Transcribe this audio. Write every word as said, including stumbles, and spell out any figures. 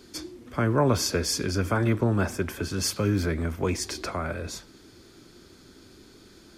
Pyrolysis is a valuable method for disposing of waste tires.